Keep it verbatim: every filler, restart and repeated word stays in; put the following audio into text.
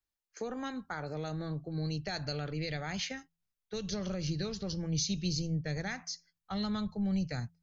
Formen part de la Mancomunitat de la Ribera Baixa tots els regidors dels municipis integrats en la Mancomunitat.